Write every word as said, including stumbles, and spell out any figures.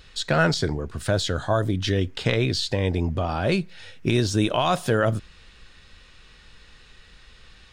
Wisconsin, where Professor Harvey J. Kaye is standing by. He is the author of